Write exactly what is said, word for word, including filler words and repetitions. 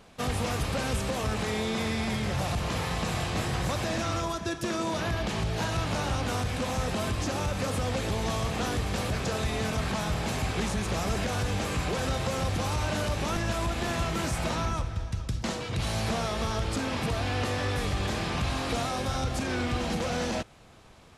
What's best for me, but they don't know what they're doing. And I'm not, I'm not Gorbachev, cause I wiggle all night and jelly in a pot. Reese's got a gun with a burl pot and a party that would never stop. Come out to play, come out to play.